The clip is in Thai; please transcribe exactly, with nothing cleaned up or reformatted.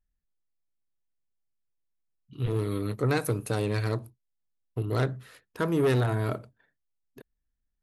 เออก็น่าสนใจนะครับผมว่าถ้ามีเวลา